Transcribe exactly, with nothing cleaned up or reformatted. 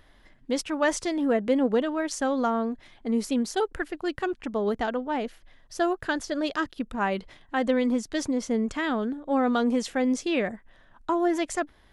Mister Weston, who had been a widower so long, and who seemed so perfectly comfortable without a wife, so constantly occupied, either in his business in town or among his friends here, always except